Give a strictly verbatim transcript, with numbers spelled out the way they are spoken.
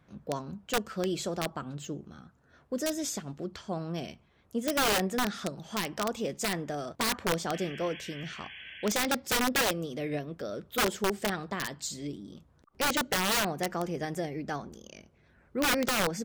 光就可以受到帮助吗？我真的是想不通欸，你这个人真的很坏。高铁站的八婆小姐，你给我听好，我现在就针对你的人格做出非常大的质疑，因为就不要让我在高铁站真的遇到你欸。如果遇到我是